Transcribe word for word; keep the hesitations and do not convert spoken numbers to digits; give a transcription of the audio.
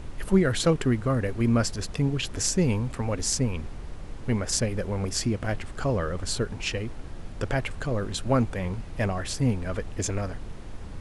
If we are so to regard it, we must distinguish the seeing from what is seen. We must say that when we see a patch of color of a certain shape, the patch of color is one thing, and our seeing of it is another.